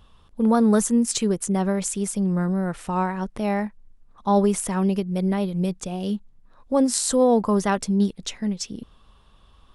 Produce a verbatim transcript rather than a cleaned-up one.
When one listens to its never-ceasing murmur far out there, always sounding at midnight and midday, one's soul goes out to meet eternity.